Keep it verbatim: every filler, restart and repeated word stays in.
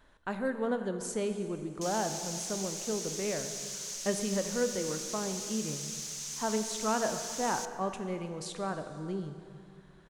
I heard one of them say he would be glad when someone killed a bear, as he had heard they were fine eating, having strata of fat alternating with strata of lean.